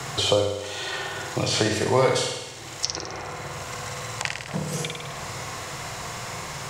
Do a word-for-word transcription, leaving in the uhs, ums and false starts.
So let's see if it works.